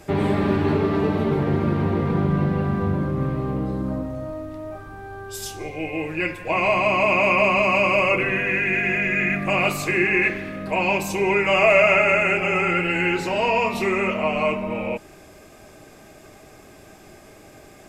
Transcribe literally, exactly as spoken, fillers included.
Souviens-toi du passé, quand sous l'aile les anges abordent.